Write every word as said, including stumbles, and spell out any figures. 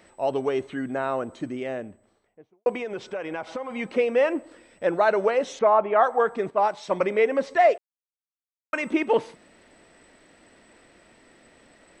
all the way through now and to the end. And so we'll be in the study. Now, some of you came in and right away saw the artwork and thought somebody made a mistake. How many people